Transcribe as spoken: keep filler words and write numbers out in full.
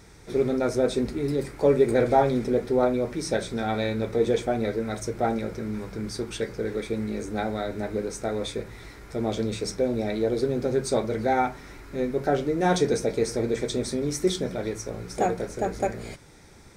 Trudno nazwać, jakkolwiek werbalnie, intelektualnie opisać, no ale no, powiedziałeś fajnie o tym marcepanie, o tym, o tym cukrze, którego się nie znała, nagle dostało się, to marzenie się spełnia. I ja rozumiem to, co drga, bo każdy inaczej, to jest takie jest trochę doświadczenie w sumie mistyczne prawie co. Tak, tak, tak.